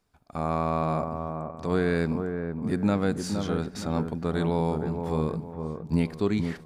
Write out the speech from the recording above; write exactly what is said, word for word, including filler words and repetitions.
A to je jedna vec, že sa nám podarilo v niektorých